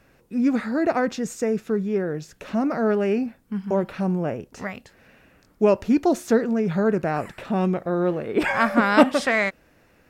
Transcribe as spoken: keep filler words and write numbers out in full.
You've heard arches say for years, come early mm-hmm. or come late. Right. Well, people certainly heard about come early. Uh-huh, sure.